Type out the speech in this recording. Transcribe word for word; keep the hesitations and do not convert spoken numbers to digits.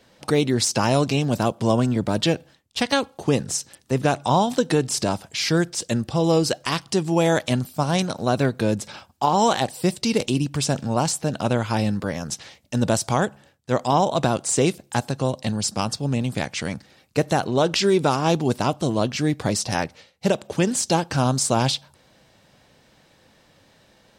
Upgrade your style game without blowing your budget? Check out Quince. They've got all the good stuff, shirts and polos, activewear, and fine leather goods, all at fifty to eighty percent less than other high-end brands. And the best part? They're all about safe, ethical, and responsible manufacturing. Get that luxury vibe without the luxury price tag. Hit up quince.com slash